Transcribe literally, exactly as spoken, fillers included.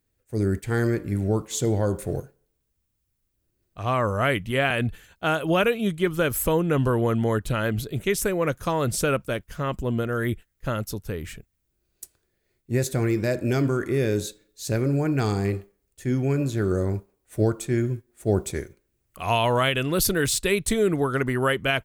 for the retirement you've worked so hard for. All right. Yeah. And uh, why don't you give that phone number one more time in case they want to call and set up that complimentary consultation? Yes, Tony. That number is seven one nine, two one zero, four two four two. All right. And listeners, stay tuned. We're going to be right back.